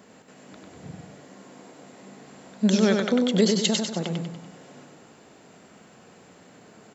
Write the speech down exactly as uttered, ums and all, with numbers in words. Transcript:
джой кто у тебя сейчас парень